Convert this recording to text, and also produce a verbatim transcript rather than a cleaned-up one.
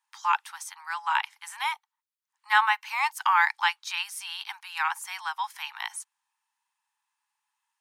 plot twist in real life, isn't it? Now, my parents aren't like Jay-Z and Beyonce level famous,